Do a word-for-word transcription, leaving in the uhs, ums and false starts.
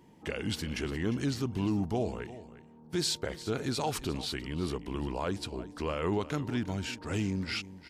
Ghost in Gillingham is the Blue Boy. This spectre is often seen as a blue light or glow accompanied by strange,